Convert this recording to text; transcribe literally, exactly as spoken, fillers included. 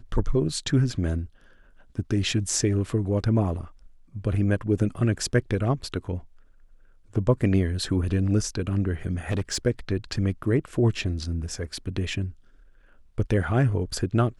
proposed to his men that they should sail for Guatemala, but he met with an unexpected obstacle. The buccaneers who had enlisted under him had expected to make great fortunes in this expedition, but their high hopes had not